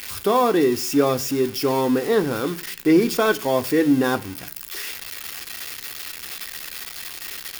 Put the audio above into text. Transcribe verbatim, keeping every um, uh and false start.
رفتار سیاسی جامعه هم به هیچ وجه غافل نبودند.